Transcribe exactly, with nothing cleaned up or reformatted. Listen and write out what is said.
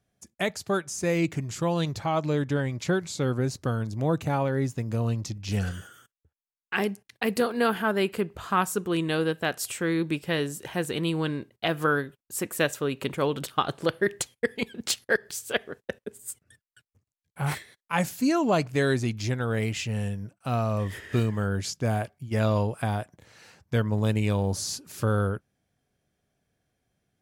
Experts say controlling toddler during church service burns more calories than going to gym. I I don't know how they could possibly know that that's true, because has anyone ever successfully controlled a toddler during a church service? Uh, I feel like there is a generation of boomers that yell at their millennials for